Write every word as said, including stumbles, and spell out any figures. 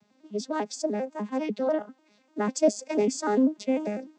His wife Samantha had a daughter, Mattis, and a son, Turner.